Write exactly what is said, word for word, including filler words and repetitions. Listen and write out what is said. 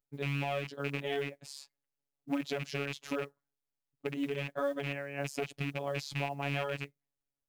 in large urban areas, which I'm sure is true. But even in urban areas, such people are a small minority.